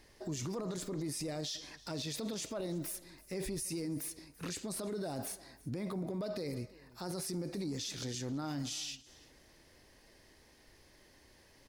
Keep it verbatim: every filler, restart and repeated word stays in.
Os governadores provinciais, a gestão transparente, eficiente e responsabilidade, bem como combater as assimetrias regionais.